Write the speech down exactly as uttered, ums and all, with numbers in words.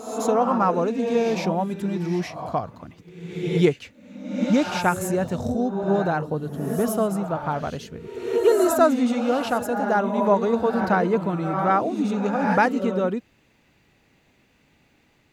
سراغ مواردی که شما میتونید روش کار کنید. یک یک شخصیت خوب رو در خودتون بسازید و پرورش بدید. یه لیست از ویژگی‌های شخصیت درونی واقعی خودتون تهیه کنید و اون ویژگی‌های بدی که دارید